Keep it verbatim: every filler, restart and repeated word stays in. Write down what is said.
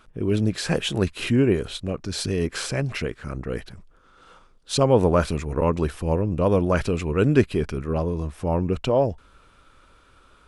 It was an exceptionally curious, not to say eccentric, handwriting. Some of the letters were oddly formed, other letters were indicated rather than formed at all.